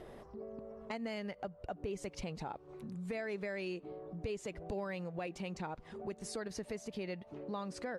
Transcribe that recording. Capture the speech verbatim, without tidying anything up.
and then a, a basic tank top. Very, very basic, boring white tank top with the sort of sophisticated long skirt.